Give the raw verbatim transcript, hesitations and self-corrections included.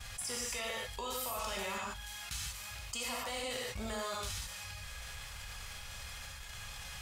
udfordringer. De har begge med